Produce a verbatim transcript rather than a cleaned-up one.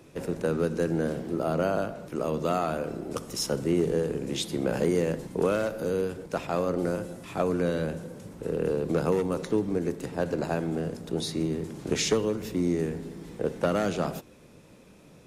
كيف تبادلنا الآراء في الأوضاع الاقتصادية الاجتماعية، وتحاورنا حول ما هو مطلوب من الاتحاد العام التونسي للشغل في التراجع